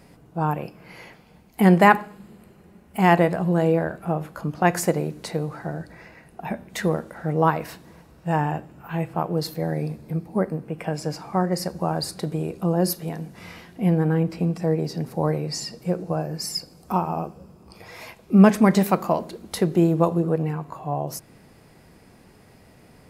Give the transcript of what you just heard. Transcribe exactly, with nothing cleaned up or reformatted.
body. And that added a layer of complexity to her, her to her, her life that I thought was very important, because as hard as it was to be a lesbian in the nineteen thirties and forties, it was uh, much more difficult to be what we would now call